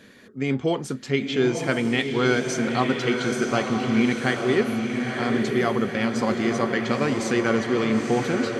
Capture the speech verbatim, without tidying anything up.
The importance of teachers having networks and other teachers that they can communicate with um, and to be able to bounce ideas off each other, you see that as really important.